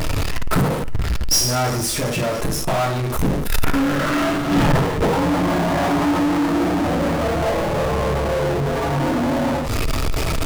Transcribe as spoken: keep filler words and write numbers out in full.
So now I can stretch out this audio clip.